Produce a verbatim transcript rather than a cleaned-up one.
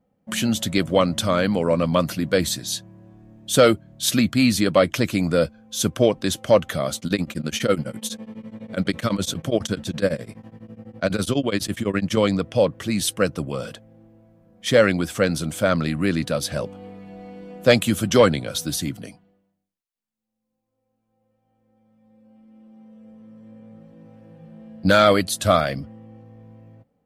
Options to give one time or on a monthly basis. So sleep easier by clicking the Support This Podcast link in the show notes and become a supporter today. And as always, if you're enjoying the pod, please spread the word. Sharing with friends and family really does help. Thank you for joining us this evening. Now it's time